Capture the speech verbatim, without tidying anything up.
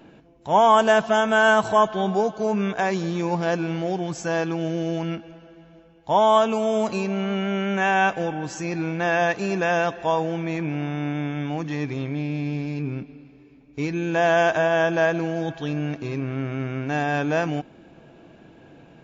قال فما خطبكم أيها المرسلون قالوا إنا أرسلنا إلى قوم مجرمين إلا آل لوط إنا لمؤمنون